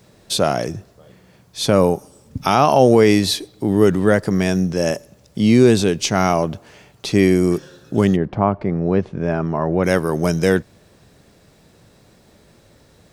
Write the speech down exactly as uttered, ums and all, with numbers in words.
side. So I always would recommend that you as a child to, when you're talking with them or whatever, when they're